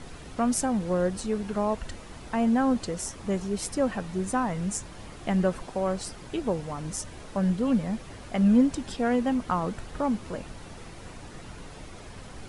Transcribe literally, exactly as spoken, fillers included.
From some words you've dropped, I notice that you still have designs, and of course evil ones, on Dunya, and mean to carry them out promptly.